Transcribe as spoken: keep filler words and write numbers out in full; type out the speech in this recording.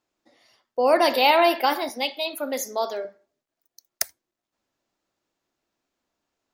Bord Aguirre got his nickname from his mother.